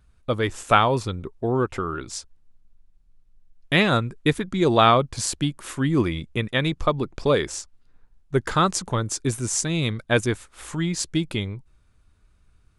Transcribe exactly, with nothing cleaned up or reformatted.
of a thousand orators. And if it be allowed to speak freely in any public place, the consequence is the same as if free speaking